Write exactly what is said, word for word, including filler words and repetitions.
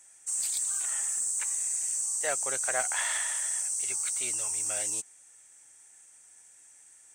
ではこれからミルクティーのお見舞いに